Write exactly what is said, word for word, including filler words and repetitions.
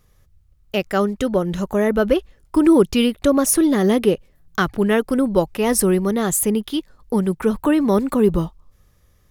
একাউণ্টটো বন্ধ কৰাৰ বাবে কোনো অতিৰিক্ত মাচুল নালাগে। আপোনাৰ কোনো বকেয়া জৰিমনা আছে নেকি অনুগ্ৰহ কৰি মন কৰিব।